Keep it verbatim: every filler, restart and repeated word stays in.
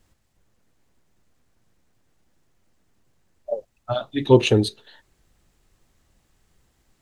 ليك اوبشنز.